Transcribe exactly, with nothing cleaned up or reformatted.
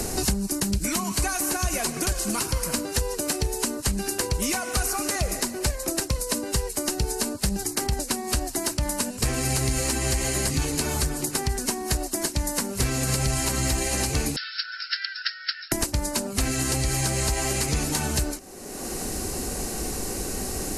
Lokasa ya Dutch Mark. Ya pas sonné.